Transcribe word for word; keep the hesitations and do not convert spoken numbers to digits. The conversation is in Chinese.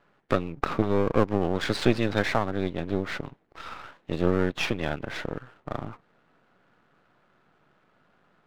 本科，呃不，我是最近才上的这个研究生，也就是去年的事儿啊。